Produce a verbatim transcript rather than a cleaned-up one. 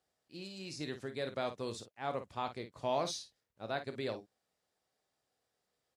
Easy to forget about those out-of-pocket costs. Now, that could be a